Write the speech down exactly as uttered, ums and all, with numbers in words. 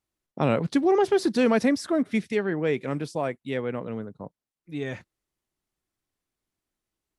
I don't know. Dude, what am I supposed to do? My team's scoring fifty every week, and I'm just like, yeah, we're not going to win the comp. Yeah.